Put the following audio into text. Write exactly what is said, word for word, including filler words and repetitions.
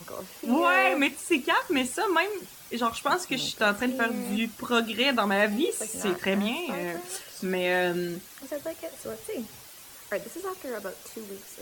Ouais, mais tu s'écartes, mais ça, même, genre, je pense que je suis en train de faire du progrès dans ma vie, c'est très bien, euh, mais... Euh...